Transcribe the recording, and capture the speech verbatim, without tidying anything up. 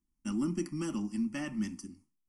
Olympic medal in badminton.